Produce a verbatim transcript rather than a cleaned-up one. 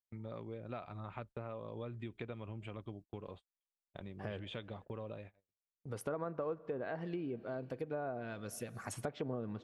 م و لأ، أنا حتى والدي وكده ما لهمش علاقة بالكورة أصلًا، يعني مش حلو. بيشجّع كورة ولا أي حاجة. بس طالما أنت قُلت الأهلي يبقى أنت كده بس ما حسيتكش م